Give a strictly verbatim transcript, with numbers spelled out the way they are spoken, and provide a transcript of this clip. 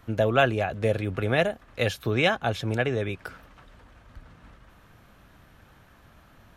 Santa Eulàlia de Riuprimer estudià al Seminari de Vic.